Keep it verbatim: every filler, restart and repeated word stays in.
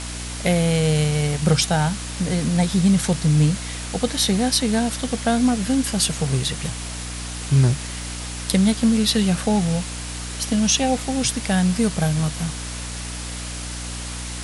ε, μπροστά, ε, να έχει γίνει φωτεινή, οπότε σιγά σιγά αυτό το πράγμα δεν θα σε φοβίζει πια. Ναι. Και μια και μίλησες για φόβο, στην ουσία ο φόβος τι κάνει? Δύο πράγματα.